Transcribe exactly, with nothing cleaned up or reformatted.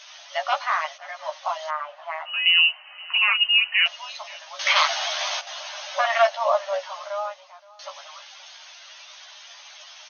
แล้วก็ผ่านระบบออนไลน์นะคะผู้ทรงคุณวุฒิค่ะพลเรือโทอำนวยทองรอดนะคะทรงคุณวุฒิ